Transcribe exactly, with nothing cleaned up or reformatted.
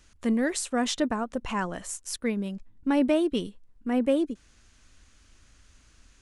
The nurse rushed about the palace, screaming, "My baby! My baby!"